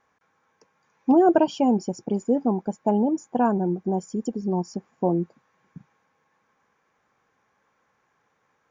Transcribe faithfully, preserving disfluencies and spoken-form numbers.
Мы обращаемся с призывом к остальным странам вносить взносы в Фонд.